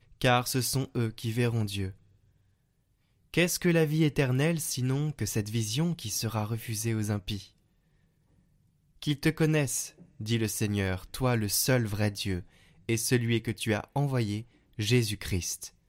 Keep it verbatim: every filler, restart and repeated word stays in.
car ce sont eux qui verront Dieu. Qu'est-ce que la vie éternelle sinon que cette vision qui sera refusée aux impies? Qu'ils te connaissent, dit le Seigneur, toi le seul vrai Dieu, et celui que tu as envoyé, Jésus-Christ.